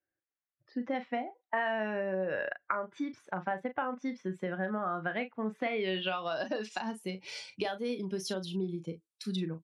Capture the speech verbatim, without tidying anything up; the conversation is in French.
Tout à fait. Heu, un tips, enfin c'est pas un tips, c'est vraiment un vrai conseil, heu, genre, heu, enfin c'est garder une posture d'humilité tout du long.